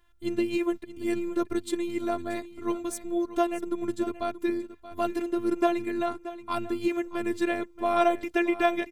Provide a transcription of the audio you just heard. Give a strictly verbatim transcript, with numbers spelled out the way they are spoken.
இந்த ஈவென்ட் எந்த பிரச்சனையும் இல்லாம ரொம்ப ஸ்மூத்தா நடந்து முடிஞ்சதை பார்த்து வந்திருந்த விருந்தாளிகள்லாம் அந்த ஈவென்ட் மேனேஜரை பாராட்டி தள்ளிட்டாங்க.